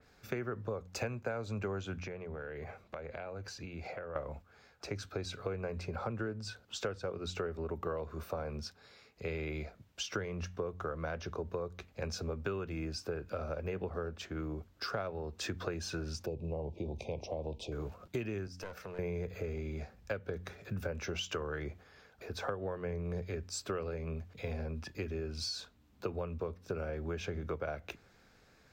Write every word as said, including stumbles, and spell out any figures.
Favorite book, ten thousand Doors of January by Alex E. Harrow. Takes place early nineteen hundreds. Starts out with a story of a little girl who finds a strange book or a magical book and some abilities that uh, enable her to travel to places that normal people can't travel to. It is definitely a epic adventure story. It's heartwarming, it's thrilling, and it is the one book that I wish I could go back